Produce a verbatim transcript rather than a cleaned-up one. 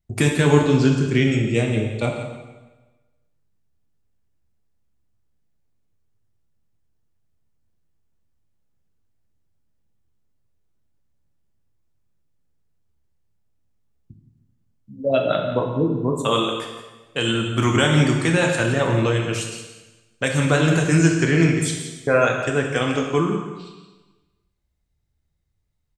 وكده كده برضه نزلت تريننج يعني وبتاع. لا ب- بص اقول لك، البروجرامينج وكده خليها اونلاين قشطه، لكن بقى اللي انت هتنزل تريننج في شركه كده الكلام ده كله.